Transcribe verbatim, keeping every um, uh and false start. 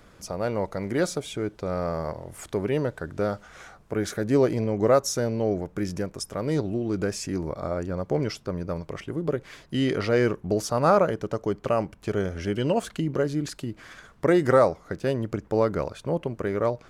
Национального конгресса все это в то время, когда происходила инаугурация нового президента страны Лулы да Силва. А я напомню, что там недавно прошли выборы. И Жаир Болсонаро, это такой Трамп-Жириновский бразильский, проиграл, хотя не предполагалось. Но вот он проиграл